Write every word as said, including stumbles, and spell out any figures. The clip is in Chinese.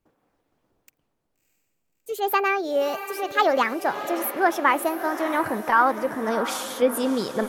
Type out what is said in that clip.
就是相当于，就是它有两种，就是如果是玩先锋，就是那种很高的，就可能有十几米那么